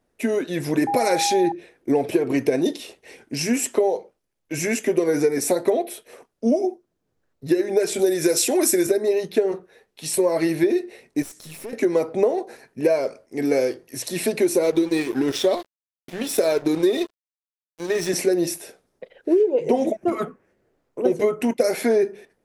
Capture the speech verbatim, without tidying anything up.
qu'ils ne voulaient pas lâcher l'Empire britannique jusqu'en, jusque dans les années cinquante, où il y a eu une nationalisation et c'est les Américains qui sont arrivés, et ce qui fait que maintenant, la, la- ce qui fait que ça a donné le Shah, puis ça a donné les islamistes. Oui, mais Donc on justement, peut, on vas-y. peut tout à fait